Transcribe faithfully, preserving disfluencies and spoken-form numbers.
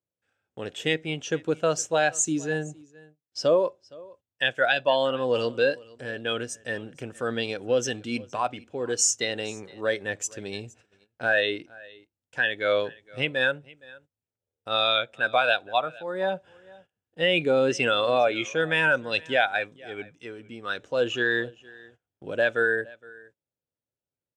won a championship with us last season. So after eyeballing him a little bit and notice and confirming it was indeed Bobby Portis standing right next to me, I kind of go, hey man, uh, can I buy that water for you? And he goes, you know, oh, you sure, man? I'm like, yeah, I, it would, it would be my pleasure, whatever.